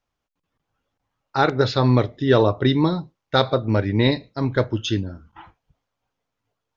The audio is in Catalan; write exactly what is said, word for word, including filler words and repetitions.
Arc de Sant Martí a la prima, tapa't mariner amb caputxina.